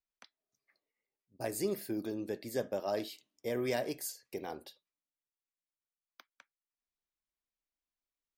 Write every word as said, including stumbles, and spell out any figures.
Bei Singvögeln wird dieser Bereich "Area X" genannt.